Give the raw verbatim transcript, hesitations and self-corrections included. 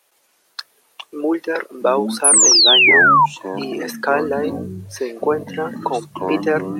Mulder va a usar el baño y Skyler se encuentra con Peter